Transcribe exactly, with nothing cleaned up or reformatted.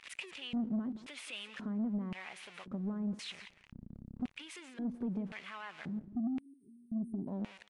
contain much the same kind of matter as the Book of Leinster. Pieces mostly different, however.